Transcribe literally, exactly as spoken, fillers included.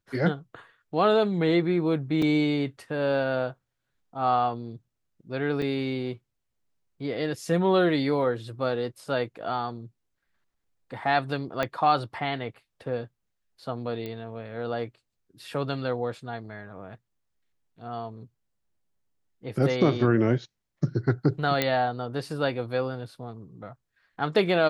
Yeah. One of them maybe would be to um literally yeah, it's similar to yours, but it's like um have them like cause panic to somebody in a way or like show them their worst nightmare in a way. Um if That's not they very nice. No, yeah, no, this is like a villainous one, bro. I'm thinking of